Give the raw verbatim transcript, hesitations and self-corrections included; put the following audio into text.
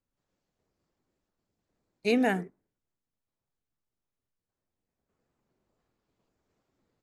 Değil mi?